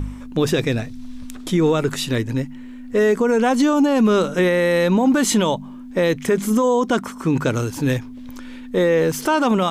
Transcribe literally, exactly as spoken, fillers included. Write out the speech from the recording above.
申し訳ない、気を悪くしないでね。えー、これラジオネーム、えー、紋別市の、えー、鉄道オタクくんからですね、えー、スターダムの